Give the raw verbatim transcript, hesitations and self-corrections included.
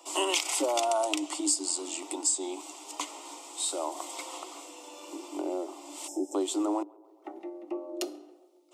It's uh, in pieces, as you can see. So, uh, replacing the one.